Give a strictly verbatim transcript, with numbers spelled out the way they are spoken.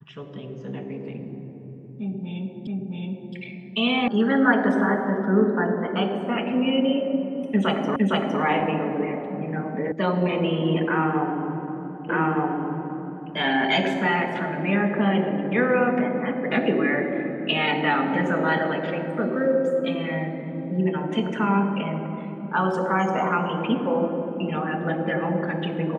Natural things and everything. Mhm, mhm. And even, like, besides the food, like, the expat community is, like, is, like, thriving over there, you know? There's so many, um, um, uh, expats from America and even Europe and ev everywhere, and, um, there's a lot of, like, Facebook groups and even on TikTok, and I was surprised at how many people, you know, have left their home countries and go